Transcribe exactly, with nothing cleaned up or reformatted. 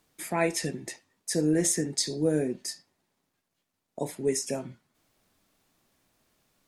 frightened to listen to words of wisdom.